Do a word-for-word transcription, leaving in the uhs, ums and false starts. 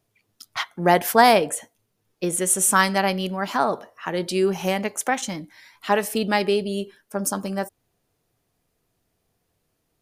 Red flags. Is this a sign that I need more help? How to do hand expression, how to feed my baby from something that's